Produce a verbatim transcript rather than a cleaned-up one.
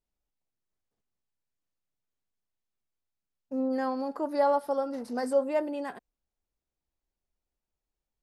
Não, nunca ouvi ela falando isso, mas ouvi a menina.